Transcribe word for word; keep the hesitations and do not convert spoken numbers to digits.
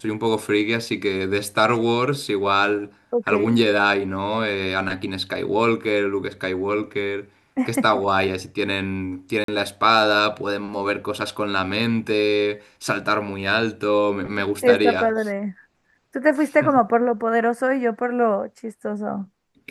soy un poco friki, así que de Star Wars igual Ok. algún Jedi, ¿no? Eh, Anakin Skywalker, Luke Skywalker, que está guay, así tienen, tienen la espada, pueden mover cosas con la mente, saltar muy alto, me, me Está gustaría. padre. Tú te fuiste como por lo poderoso y yo por lo chistoso.